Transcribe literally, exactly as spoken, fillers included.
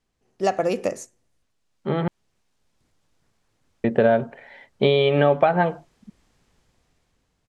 La perdiste. Ujú, literal. Y no pasan